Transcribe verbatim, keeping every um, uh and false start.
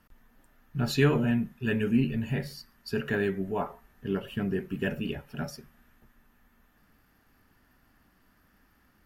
Nació en Le Neuville-en-Hez, cerca de Beauvais, en la región de Picardía, Francia.